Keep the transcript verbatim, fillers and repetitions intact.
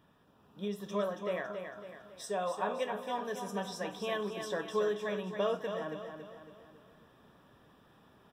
use the toilet there. So I'm going to film this as much as I can. We can start toilet training both of them.